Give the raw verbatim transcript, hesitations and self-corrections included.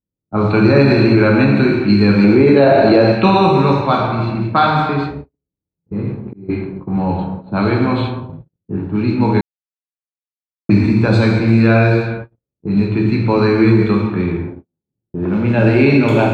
autoridades de Libramento y de Rivera, y a todos los participantes, eh, que, como sabemos, el turismo que distintas actividades en este tipo de eventos que se denomina de enogastronomía.